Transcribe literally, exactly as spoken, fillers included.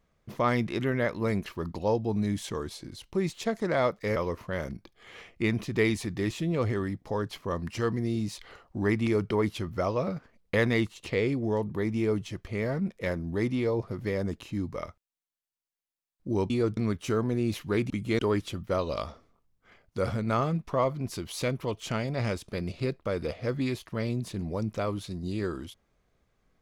Find internet links for global news sources. Please check it out and tell a friend. In today's edition, you'll hear reports from Germany's Radio Deutsche Welle, N H K World Radio Japan, and Radio Havana, Cuba. We'll begin with Germany's Radio Deutsche Welle. The Henan province of central China has been hit by the heaviest rains in one thousand years.